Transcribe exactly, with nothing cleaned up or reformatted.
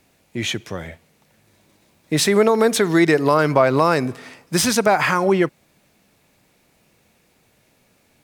you should pray. You see, we're not meant to read it line by line. This is about how we